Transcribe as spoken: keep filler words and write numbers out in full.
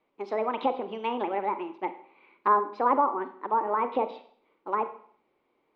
And so they want to catch them humanely, whatever that means. But um, so I bought one. I bought a live catch, a live